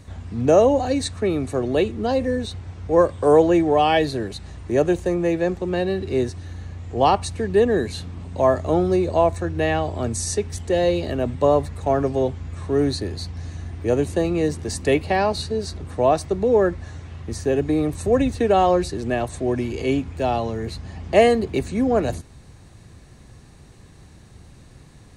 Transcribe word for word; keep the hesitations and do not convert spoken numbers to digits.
No ice cream for late nighters or early risers. The other thing they've implemented is lobster dinners are only offered now on six-day and above Carnival cruises. The other thing is the steakhouses across the board, instead of being forty-two dollars, is now forty-eight dollars. And if you want to